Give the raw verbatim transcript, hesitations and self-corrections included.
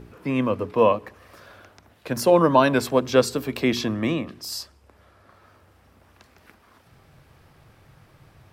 theme of the book, can someone remind us what justification means?